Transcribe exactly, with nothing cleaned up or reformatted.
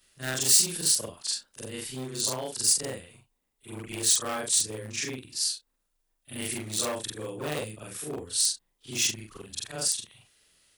Now Josephus thought that if he resolved to stay, it would be ascribed to their entreaties, and if he resolved to go away by force, he should be put into custody.